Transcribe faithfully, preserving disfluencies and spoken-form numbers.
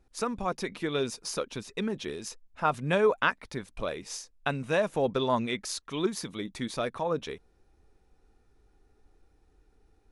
Some particulars, such as images, have no active place and therefore belong exclusively to psychology.